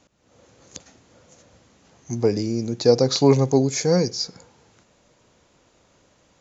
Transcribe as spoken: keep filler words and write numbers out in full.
блин у тебя так сложно получается